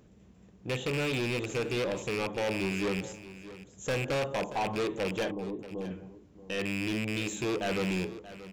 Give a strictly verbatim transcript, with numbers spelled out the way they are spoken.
National University of Singapore Museums, Centre for Public Project Management, and Nemesu Avenue.